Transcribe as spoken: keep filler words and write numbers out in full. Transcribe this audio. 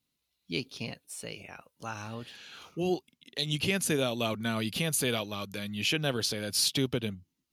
You can't say out loud. Well, and you can't say that out loud now. You can't say it out loud then. You should never say that. It's stupid and